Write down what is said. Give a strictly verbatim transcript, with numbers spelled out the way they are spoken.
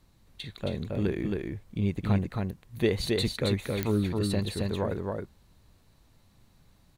which is glowing blue, blue, you need the kind of kind of this, this to go, to go through, through the centre of the rope. The rope.